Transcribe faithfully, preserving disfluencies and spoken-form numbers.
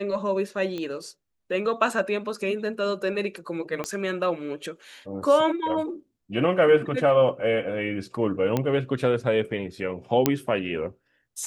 tengo hobbies fallidos. Tengo pasatiempos que he intentado tener y que como que no se me han dado mucho. ¿En serio? Como, Yo nunca había escuchado, eh, eh, disculpa, yo nunca había escuchado esa definición, hobbies fallidos.